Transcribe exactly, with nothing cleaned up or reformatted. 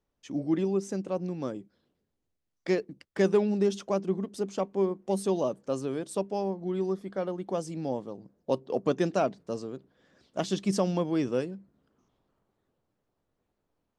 o gorila centrado no meio. Ca- cada um destes quatro grupos a puxar para o seu lado, estás a ver? Só para o gorila ficar ali quase imóvel. Ou, ou para tentar, estás a ver? Achas que isso é uma boa ideia?